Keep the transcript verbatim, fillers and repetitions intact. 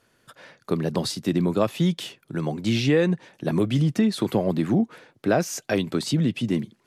Comme la densité démographique, le manque d'hygiène, la mobilité sont en rendez-vous, place à une possible épidémie.